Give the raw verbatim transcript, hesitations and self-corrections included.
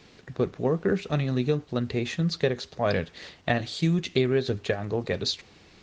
but workers on illegal plantations get exploited, and huge areas of jungle get destroyed.